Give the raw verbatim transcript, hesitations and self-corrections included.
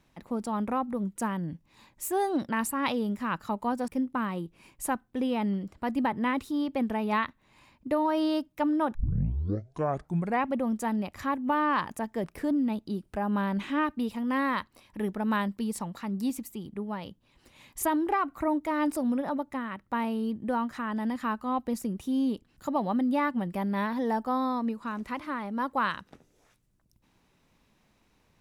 โคจรรอบดวงจันทร์ซึ่ง NASA เองค่ะเขาก็จะขึ้นไปสับเปลี่ยนปฏิบัติหน้าที่เป็นระยะโดยกำหนดกลุ่มแรกไปดวงจันทร์เนี่ยคาดว่าจะเกิดขึ้นในอีกประมาณห้าปีข้างหน้าหรือประมาณปีสองพันยี่สิบสี่ด้วยสำหรับโครงการส่งมนุษย์อวกาศไปดวงอังคารนั้นนะคะก็เป็นสิ่งที่เขาบอกว่ามันยากเหมือนกันนะแล้วก็มีความท้าทายมากกว่า